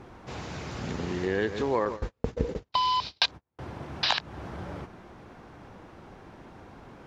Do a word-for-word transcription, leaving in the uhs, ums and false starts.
Get to work.